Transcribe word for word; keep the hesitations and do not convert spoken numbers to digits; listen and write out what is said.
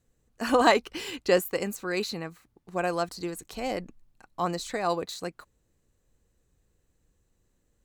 like just the inspiration of what I loved to do as a kid on this trail, which like